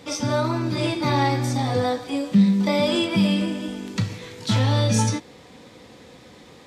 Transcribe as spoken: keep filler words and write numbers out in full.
These lonely nights, I love you, baby. Trust